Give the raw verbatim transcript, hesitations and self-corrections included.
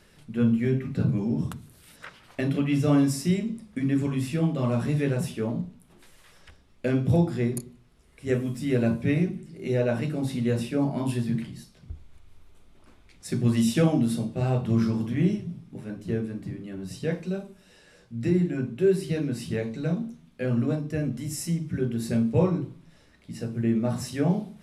d'un Dieu tout amour, introduisant ainsi une évolution dans la révélation, un progrès qui aboutit à la paix et à la réconciliation en Jésus-Christ. Ces positions ne sont pas d'aujourd'hui, au vingtième, vingt et unième siècle. Dès le deuxième siècle, un lointain disciple de saint Paul, qui s'appelait Marcion,